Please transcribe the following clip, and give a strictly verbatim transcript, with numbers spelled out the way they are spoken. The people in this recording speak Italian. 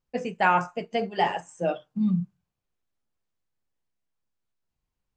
Curiosità, spettacolesse. Mm.